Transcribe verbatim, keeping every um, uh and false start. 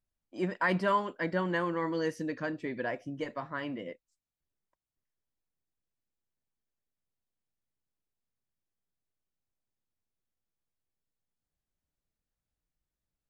If, I don't I don't know normally listen to country, but I can get behind it.